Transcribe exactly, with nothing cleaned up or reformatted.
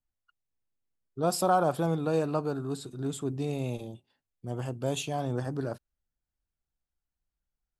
لا الصراحة الأفلام اللي هي الأبيض الأس- الأسود دي ما بحبهاش، يعني بحب الأفلام.